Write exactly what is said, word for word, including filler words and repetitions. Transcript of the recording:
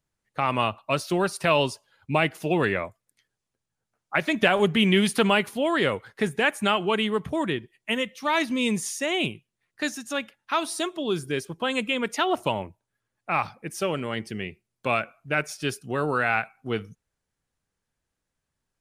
comma, a source tells Mike Florio. I think that would be news to Mike Florio because that's not what he reported. And it drives me insane because it's like, how simple is this? We're playing a game of telephone. Ah, it's so annoying to me. But that's just where we're at with